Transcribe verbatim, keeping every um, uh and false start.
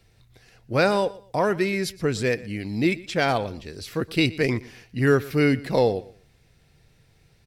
Well, R Vs present unique challenges for keeping your food cold.